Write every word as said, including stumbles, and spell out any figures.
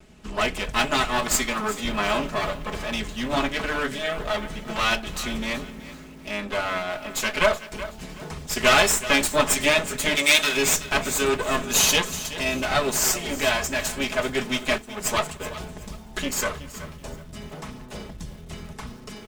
like it. I'm not obviously going to review my own product, but if any of you want to give it a review, I would be glad to tune in and uh, and check it out. So guys, thanks once again for tuning in to this episode of The Shift, and I will see you guys next week. Have a good weekend for what's left of it. Peace out.